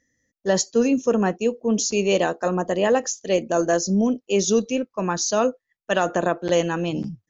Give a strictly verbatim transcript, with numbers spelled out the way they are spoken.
L'estudi informatiu considera que el material extret del desmunt és útil com a sòl per al terraplenament.